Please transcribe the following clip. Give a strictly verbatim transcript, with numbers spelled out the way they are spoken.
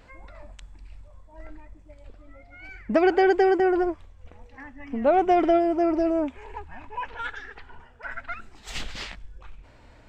दौड़ दौड़ दौड़ दौड़ दौड़ दौड़ दौड़ दौड़ दौड़ दौड़